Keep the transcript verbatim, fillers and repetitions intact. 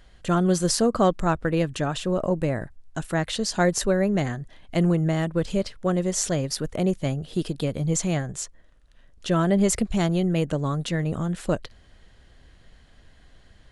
John was the so-called property of Joshua O'Bear, a fractious, hard-swearing man, and when mad would hit one of his slaves with anything he could get in his hands. John and his companion made the long journey on foot.